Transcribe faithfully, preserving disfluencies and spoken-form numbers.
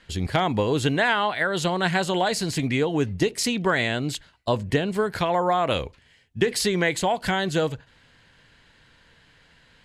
and combos, and now Arizona has a licensing deal with Dixie Brands of Denver, Colorado. Dixie makes all kinds of